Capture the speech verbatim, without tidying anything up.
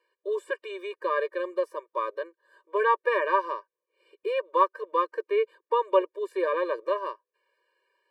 उस टीवी कार्यक्रम दा संपादन बड़ा भैड़ा हा। एह् बक्ख-बक्ख ते भंबल भूसे आह्ला लगदा हा।